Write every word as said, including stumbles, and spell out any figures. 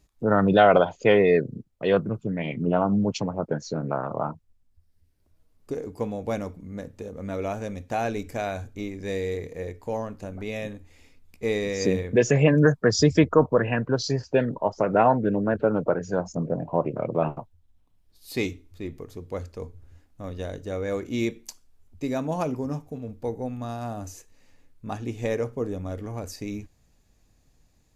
Pero a mí la verdad es que hay otros que me, me llaman mucho más la atención, la verdad. Que- Como, bueno, me, te- me hablabas de Metallica y de eh, Korn también. Sí. Eh, De ese género específico, por ejemplo, System of a Down de nu metal me parece bastante mejor, la verdad. sí, sí, por supuesto. No, ya, ya veo. Y digamos algunos como un poco más, más ligeros, por llamarlos así.